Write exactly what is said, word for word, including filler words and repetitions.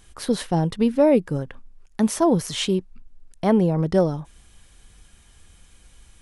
This was found to be very good, and so was the sheep and the armadillo.